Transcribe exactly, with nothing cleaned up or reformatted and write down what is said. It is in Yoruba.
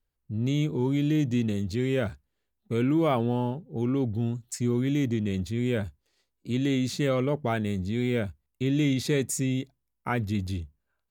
ní orílẹ̀-èdè Nàìjíríà pẹ̀lú àwọn ológun ti orílẹ̀-èdè Nàìjíríà, ilé-iṣẹ́ ọlọ́pàá Nàìjíríà, ilé-iṣẹ́ ti àjèjì